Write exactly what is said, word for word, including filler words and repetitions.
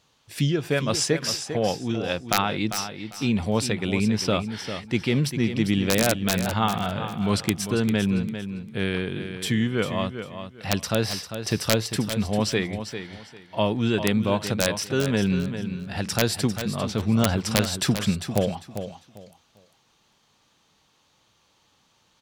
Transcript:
fire, fem og seks hår ud af bare et, en hårsæk alene, så det gennemsnitlige ville være, at man har måske et sted mellem øh, tyve og halvtreds til tres tusind hårsække, og ud af dem vokser der et sted mellem halvtreds tusind og så et hundrede og halvtreds tusind hår.